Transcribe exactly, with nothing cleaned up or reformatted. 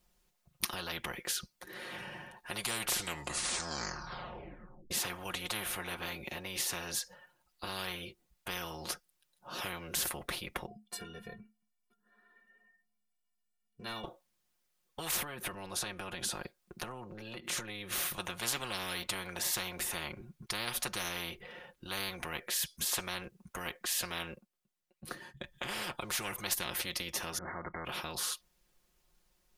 I lay bricks. And you go to number three. You say, what do you do for a living? And he says, I build homes for people to live in. Now, all three of them are on the same building site. They're all literally, for the visible eye, doing the same thing. Day after day, laying bricks, cement, bricks, cement. I'm sure I've missed out a few details on how to build a house.